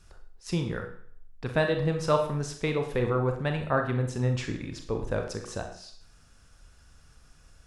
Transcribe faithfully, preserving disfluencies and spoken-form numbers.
Senior defended himself from this fatal favor with many arguments and entreaties, but without success.